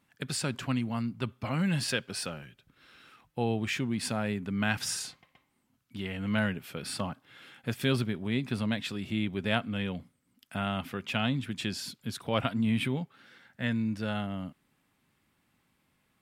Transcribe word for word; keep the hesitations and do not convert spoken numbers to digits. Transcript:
Episode twenty-one, the bonus episode, or should we say the maths, yeah, the Married at First Sight. It feels a bit weird because I'm actually here without Neil uh, for a change, which is, is quite unusual. And uh,